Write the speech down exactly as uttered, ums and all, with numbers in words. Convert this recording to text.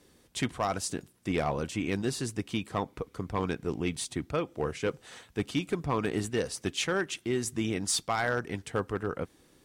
to Protestant theology, and this is the key comp- component that leads to Pope worship. The key component is this: the church is the inspired interpreter of